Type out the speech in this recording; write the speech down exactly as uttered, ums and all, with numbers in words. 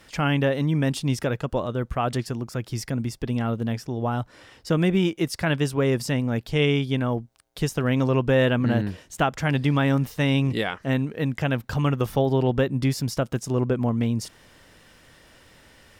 trying to, and you mentioned he's got a couple other projects it looks like he's going to be spitting out of the next little while. So maybe it's kind of his way of saying like, hey, you know, kiss the ring a little bit. I'm going to mm. stop trying to do my own thing yeah. and, and kind of come under the fold a little bit and do some stuff that's a little bit more mainstream.